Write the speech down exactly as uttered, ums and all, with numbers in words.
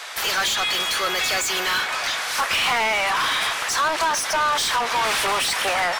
Ihrer Shoppingtour mit Jasina. Okay, Zahnpasta, Shampoo und Duschgel.